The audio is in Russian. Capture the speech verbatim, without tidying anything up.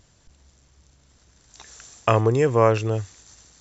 А мне важно.